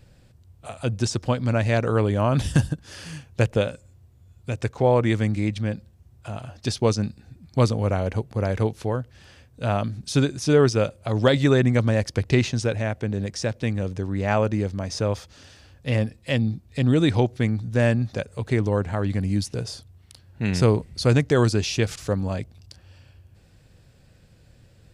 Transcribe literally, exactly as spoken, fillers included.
a disappointment I had early on that the that the quality of engagement uh, just wasn't wasn't what I would hope what I had hoped for. Um, so th- so there was a, a regulating of my expectations that happened, and accepting of the reality of myself, and and and really hoping then that, okay, Lord, how are you going to use this? Hmm. So so I think there was a shift from like